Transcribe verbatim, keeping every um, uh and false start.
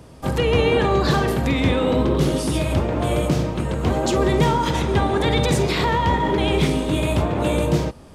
Feel how it feels. Yeah, yeah. Do you wanna know? Know that it doesn't hurt me. Yeah, yeah.